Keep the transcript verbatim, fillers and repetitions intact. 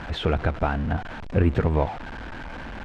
presso la capanna ritrovò